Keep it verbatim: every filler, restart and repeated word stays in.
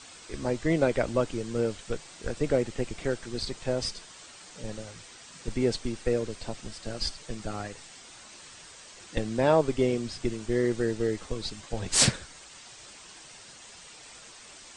my Green Knight got lucky and lived, but I think I had to take a characteristic test, and um, the B S B failed a toughness test and died. And now the game's getting very, very, very close in points.